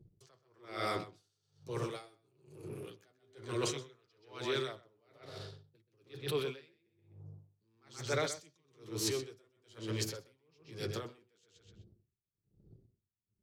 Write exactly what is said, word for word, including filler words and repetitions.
por la por la el cambio tecnológico que nos llevó ayer a aprobar el proyecto de ley más drástico en reducción de trámites administrativos y de trámites